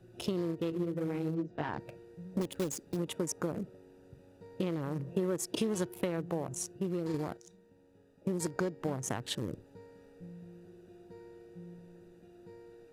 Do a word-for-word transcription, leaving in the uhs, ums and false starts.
came and gave me the reins back, which was which was good. You know, he was he was a fair boss. He really was. He was a good boss, actually.